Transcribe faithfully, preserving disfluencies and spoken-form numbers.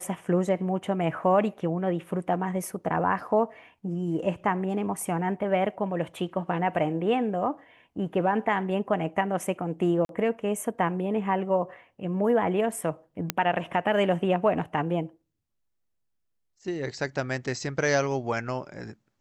fluyen mucho mejor y que uno disfruta más de su trabajo, y es también emocionante ver cómo los chicos van aprendiendo y que van también conectándose contigo. Creo que eso también es algo eh, muy valioso eh, para rescatar de los días buenos también. Sí, exactamente. Siempre hay algo bueno. eh,